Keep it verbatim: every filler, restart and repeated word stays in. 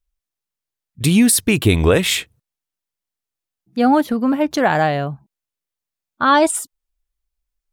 Do you speak English? 영어 조금 할 줄 알아요. I